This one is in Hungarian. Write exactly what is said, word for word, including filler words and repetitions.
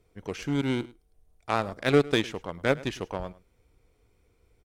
Mikor sűrű, állnak előtte is sokan, bent is sokan van,